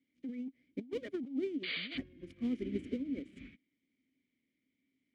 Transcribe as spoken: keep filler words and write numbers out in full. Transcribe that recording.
and we never believed what was causing his illness.